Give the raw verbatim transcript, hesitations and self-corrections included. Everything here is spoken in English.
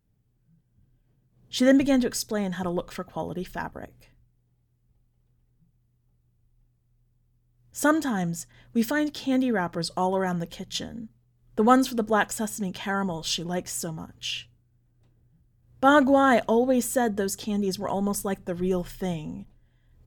She then began to explain how to look for quality fabric. Sometimes we find candy wrappers all around the kitchen, the ones for the black sesame caramels she likes so much. Ba Guai always said those candies were almost like the real thing,